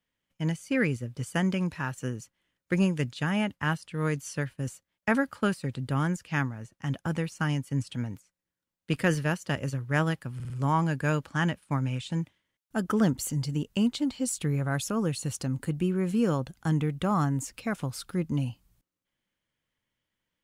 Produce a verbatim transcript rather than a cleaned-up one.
in a series of descending passes, bringing the giant asteroid's surface ever closer to Dawn's cameras and other science instruments. Because Vesta is a relic of long-ago planet formation, a glimpse into the ancient history of our solar system could be revealed under Dawn's careful scrutiny.